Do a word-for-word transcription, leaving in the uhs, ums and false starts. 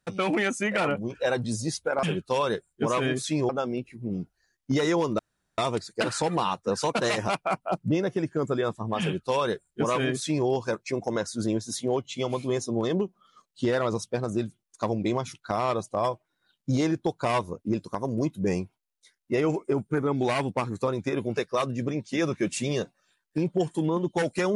É tão ruim assim, cara? Era, era desesperado a Vitória, morava um senhor da mente ruim. E aí eu andava, que isso aqui era só mata, só terra. Bem naquele canto ali na farmácia Vitória, morava um senhor, tinha um comérciozinho, esse senhor tinha uma doença, não lembro o que era, mas as pernas dele ficavam bem machucadas e tal. E ele tocava, e ele tocava muito bem. E aí eu, eu perambulava o Parque Vitória inteiro com um teclado de brinquedo que eu tinha, importunando qualquer um